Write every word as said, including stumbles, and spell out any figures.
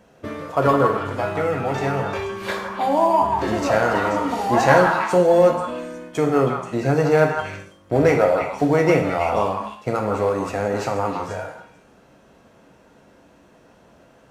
化妆就是把钉儿毛尖了。哦。以前以前中国就是以前那些不那个不规定，你知道吗？嗯、听他们说以前一上场比赛。